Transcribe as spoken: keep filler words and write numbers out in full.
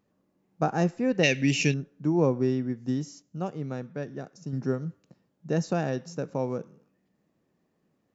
but I feel that we should do away with this not in my backyard syndrome that's why I stepped forward